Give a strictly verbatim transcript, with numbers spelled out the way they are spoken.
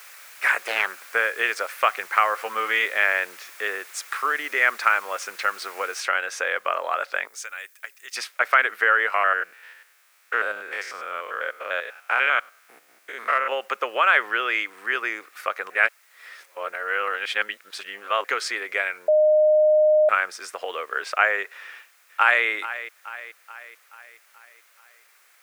goddamn, the, it is a fucking powerful movie, and it's pretty damn timeless in terms of what it's trying to say about a lot of things. And I, I it just, I find it very hard. I don't know, incredible. But the one I really, really fucking one I really I'll go see it again times is The Holdovers. I, I, I, I, I, I.